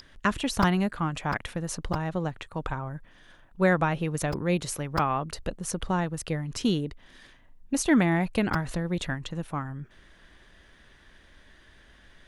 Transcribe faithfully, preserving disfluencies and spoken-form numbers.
After signing a contract for the supply of electrical power, whereby he was outrageously robbed, but the supply was guaranteed, Mister Merrick and Arthur returned to the farm.